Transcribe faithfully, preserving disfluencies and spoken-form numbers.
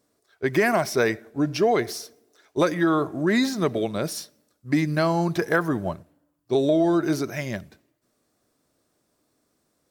Again, I say, rejoice. Let your reasonableness be known to everyone. The Lord is at hand.